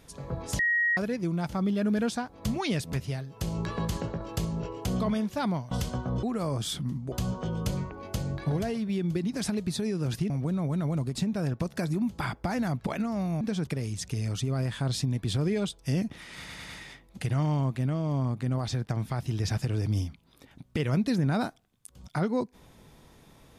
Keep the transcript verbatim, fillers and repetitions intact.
Padre de una familia numerosa muy especial. ¡Comenzamos! ¡Puros! Hola y bienvenidos al episodio doscientos. Bueno, bueno, bueno, que ochenta del podcast de un papá en Apuano. ¿Entonces creéis que os iba a dejar sin episodios? ¿Eh? Que no, que no, que no va a ser tan fácil deshaceros de mí. Pero antes de nada, algo